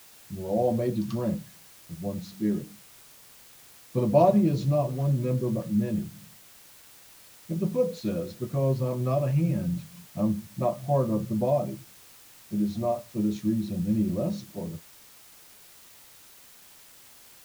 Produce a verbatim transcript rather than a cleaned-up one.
We're all made to drink of one Spirit. For the body is not one member, but many. If the foot says, because I'm not a hand, I'm not part of the body, it is not for this reason any less part of